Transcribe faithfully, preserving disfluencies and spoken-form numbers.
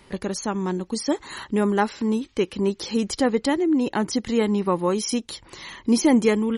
Rakara samy manana kosa no amin'ny lafiny teknika hiditra avy hatrany amin'ny antsipriany vaovao isika. Nisy andian'olona